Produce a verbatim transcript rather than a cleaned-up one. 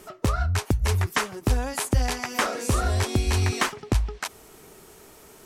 If you're feeling thirsty.